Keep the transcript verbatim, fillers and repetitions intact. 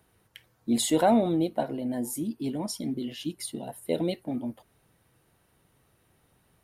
Il sera emmené par les nazis et l'ancienne Belgique sera fermée pendant trois ans.